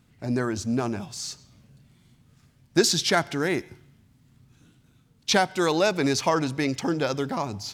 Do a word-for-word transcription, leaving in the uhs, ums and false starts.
and there is none else. This is chapter eight. Chapter eleven, his heart is being turned to other gods.